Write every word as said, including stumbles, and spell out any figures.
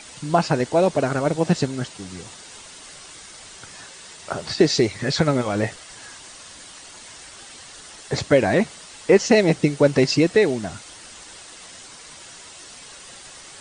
más adecuado para grabar voces en un estudio. Sí, sí, eso no me vale. Espera, ¿eh? S M cincuenta y siete una.